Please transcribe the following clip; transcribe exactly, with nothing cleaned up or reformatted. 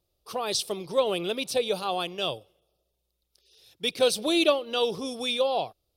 Christ from growing. Let me tell you how I know. Because we don't know who we are.